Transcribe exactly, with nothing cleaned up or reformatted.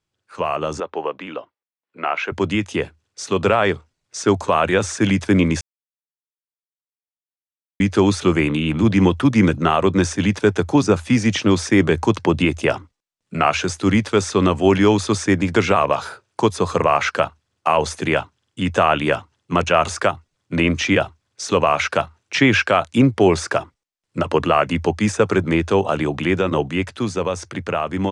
Hvala za povabilo. Naše podjetje, Slodraj, se ukvarja s selitvenimi selitvami v Sloveniji. Nudimo tudi mednarodne selitve tako za fizične osebe kot podjetja. Naše storitve so na voljo v sosednjih državah, kot so Hrvaška, Avstrija, Italija, Madžarska, Nemčija, Slovaška, Češka in Poljska. Na podlagi popisa predmetov ali ogleda na objektu za vas pripravimo